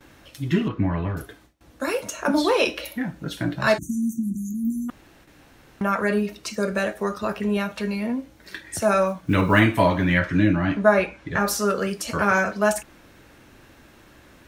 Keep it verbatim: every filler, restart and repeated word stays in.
You do look more alert. Right? I'm that's, awake. Yeah, that's fantastic. I'm not ready to go to bed at four o'clock in the afternoon. So no brain fog in the afternoon, right? Right. Yeah. Absolutely. Uh, less